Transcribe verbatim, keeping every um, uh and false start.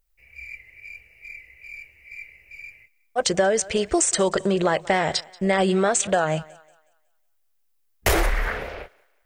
What do those people talk at me like that? Now you must die.